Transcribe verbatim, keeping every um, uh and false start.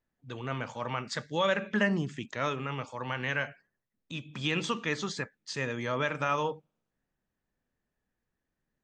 de una mejor manera, se pudo haber planificado de una mejor manera y pienso que eso se, se debió haber dado